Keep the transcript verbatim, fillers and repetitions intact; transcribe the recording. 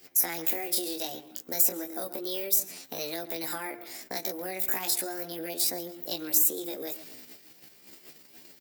So I encourage you today, listen with open ears and an open heart. Let the word of Christ dwell in you richly and receive it with